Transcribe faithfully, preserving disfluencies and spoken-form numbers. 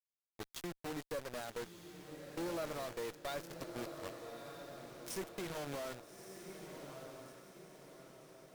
two forty-seven average, three eleven on base, five sixty-two, sixteen home runs,